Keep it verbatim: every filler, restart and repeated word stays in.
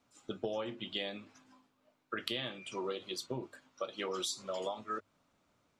The boy began began to read his book, but he was no longer